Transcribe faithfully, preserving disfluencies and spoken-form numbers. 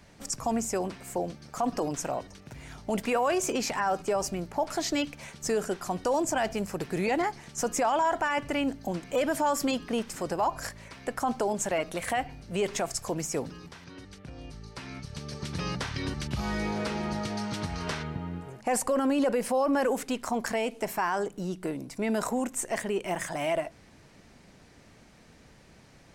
Die Kommission vom Kantonsrat. Und bei uns ist auch Jasmin Pockerschnig, Zürcher Kantonsrätin der Grünen, Sozialarbeiterin und ebenfalls Mitglied der W A K, der Kantonsrätlichen Wirtschaftskommission. Herr Sconomilla, bevor wir auf die konkreten Fälle eingehen, müssen wir kurz ein bisschen erklären.